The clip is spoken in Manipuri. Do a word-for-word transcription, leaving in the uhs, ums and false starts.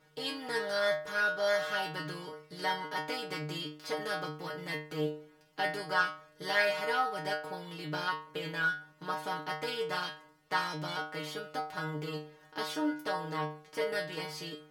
ꯏꯟꯅ nga ꯐꯥꯕ ꯍꯥꯏꯕꯗꯨ ꯂꯝ ꯑꯇꯩꯗꯗꯤ ꯆꯠꯅꯕ ꯄꯣꯠ ꯅꯠꯇꯦ, ꯑꯗꯨꯒ ꯂꯥꯏ ꯍꯔꯥꯎꯕꯗ ꯈꯣꯡꯂꯤꯕ ꯄꯦꯅꯥ ꯃꯐꯝ ꯑꯇꯩꯗ ꯇꯥꯕ ꯀꯩꯁꯨꯝꯇ ꯐꯪꯗꯦ꯫ ꯑꯁꯨꯝ ꯇꯧꯅ ꯆꯠꯅꯕꯤ ꯑꯁꯤ